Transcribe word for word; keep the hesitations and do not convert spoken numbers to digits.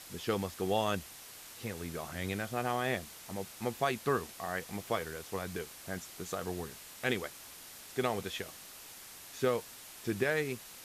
The show must go on. Can't leave y'all hanging. That's not how I am. I'm a, I'm a fight through, alright? I'm a fighter. That's what I do. Hence the Cyber Warrior. Anyway, let's get on with the show. So, today,